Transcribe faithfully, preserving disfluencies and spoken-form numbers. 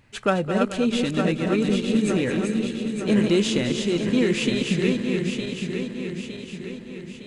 Prescribe medication to make breathing easier. In addition, he or she should